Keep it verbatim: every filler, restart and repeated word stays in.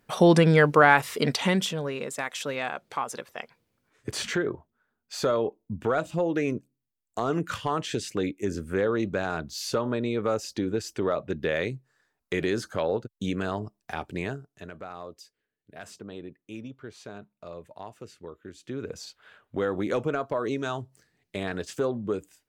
holding your breath intentionally is actually a positive thing. It's true. So breath holding unconsciously is very bad. So many of us do this throughout the day. It is called email apnea, and about an estimated eighty percent of office workers do this, where we open up our email and it's filled with